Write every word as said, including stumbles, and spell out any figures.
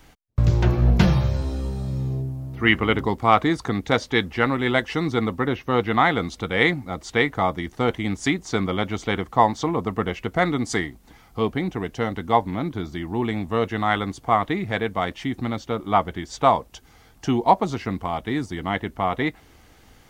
Three political parties contested general elections in the British Virgin Islands today. At stake are the thirteen seats in the Legislative Council of the British Dependency. Hoping to return to government is the ruling Virgin Islands Party, headed by Chief Minister Lavity Staudt. Two opposition parties, the United Party